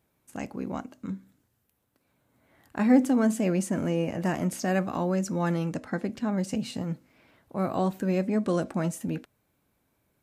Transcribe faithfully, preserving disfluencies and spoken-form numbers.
like we want them. I heard someone say recently that instead of always wanting the perfect conversation or all three of your bullet points to be